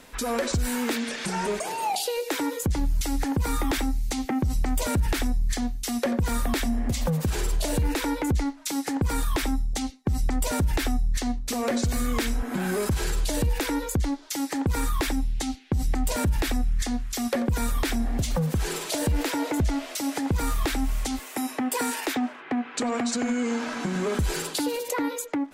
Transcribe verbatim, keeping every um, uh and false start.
Dancing.